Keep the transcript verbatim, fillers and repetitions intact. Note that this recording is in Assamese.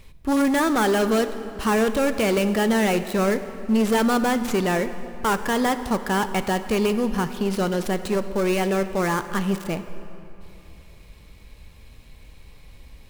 পূৰ্ণা মালৱত ভাৰতৰ তেলেংগানা ৰাজ্যৰ নিজামাবাদ জিলাৰ পাকালাত থকা এটা তেলেগু ভাষী জনজাতীয় পৰিয়ালৰ পৰা আহিছে।